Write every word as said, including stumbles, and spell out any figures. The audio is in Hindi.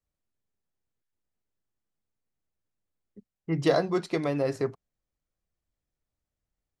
ये जानबूझ के मैंने ऐसे